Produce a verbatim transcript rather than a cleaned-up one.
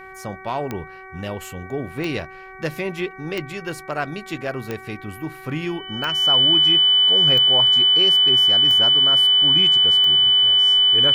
São Paulo, Nelson Gouveia, defende medidas para mitigar os efeitos do frio na saúde com um recorte especializado nas políticas públicas. Ele